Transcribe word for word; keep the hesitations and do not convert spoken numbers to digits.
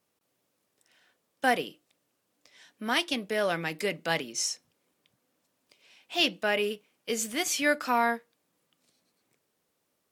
Buddy. Mike and Bill are my good buddies. Hey, buddy, is this your car?